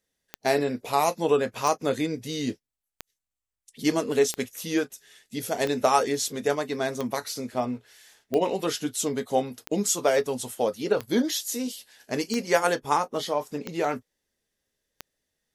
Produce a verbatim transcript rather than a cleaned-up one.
einen Partner oder eine Partnerin, die jemanden respektiert, die für einen da ist, mit der man gemeinsam wachsen kann, wo man Unterstützung bekommt und so weiter und so fort. Jeder wünscht sich eine ideale Partnerschaft, einen idealen